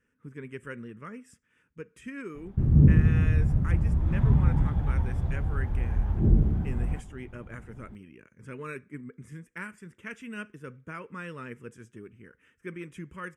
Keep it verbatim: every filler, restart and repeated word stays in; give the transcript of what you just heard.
who's going to give friendly advice, but two, as I just never want to talk about this ever again in the history of Afterthought Media. And so I want to, since, since catching up is about my life, let's just do it here. It's going to be in two parts.